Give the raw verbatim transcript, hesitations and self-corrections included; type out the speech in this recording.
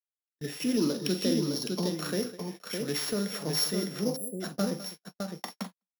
Le film totalise entrées sur le sol français vont apparaître.